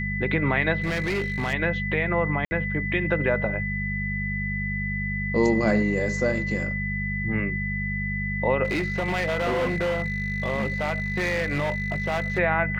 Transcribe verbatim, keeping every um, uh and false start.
लेकिन माइनस में भी माइनस टेन और माइनस फिफ्टीन तक जाता है। ओ भाई ऐसा है क्या? हम्म और इस समय अराउंड सात से नौ सात से आठ